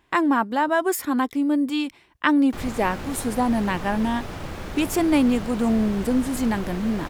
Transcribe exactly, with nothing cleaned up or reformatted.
आं माब्लाबाबो सानाखैमोन दि आंनि फ्रिजआ गुसु जानो नागारना बे चेन्नाईनि गुदुंजों जुजिनांगोन होन्ना!